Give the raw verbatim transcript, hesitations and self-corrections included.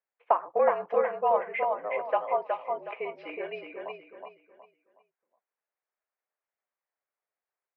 法国人做人报是什么呢？我比较好奇，你可以举个例子吗？